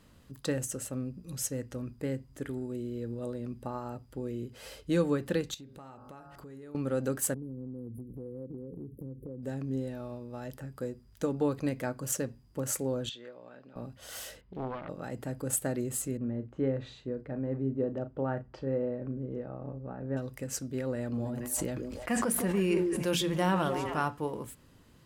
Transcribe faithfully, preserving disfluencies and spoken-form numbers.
često sam u Svetom Petru i volim papu i, i ovo je treći papa koji je umro dok sam i tako da mi je ovaj, tako je to Bog nekako sve posložio, ono, ovaj, tako stariji sin me tješio kad me vidio da plačem i ovaj, velike su bile emocije. Kako ste vi doživljavali papu?